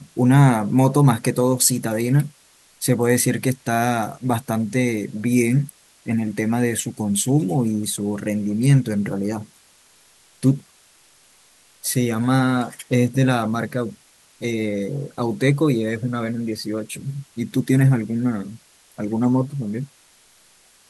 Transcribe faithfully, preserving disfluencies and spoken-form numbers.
Una moto más que todo citadina. Se puede decir que está bastante bien en el tema de su consumo y su rendimiento en realidad. Tú, se llama, es de la marca eh, Auteco y es una Venom dieciocho. ¿Y tú tienes alguna, alguna moto también?